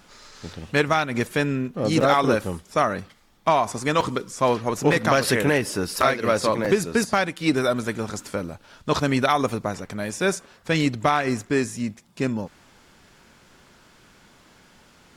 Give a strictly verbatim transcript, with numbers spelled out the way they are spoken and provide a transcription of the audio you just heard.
Mehr weinige finden jeder Alef. Sorry. Oh, so es geht noch so es mehr kann bei Knesses, bis bis bei der Kide da müssen das Fälle. Noch nehmen jeder Alef bei Knesses, wenn ihr bei ist bis ihr Gimmel.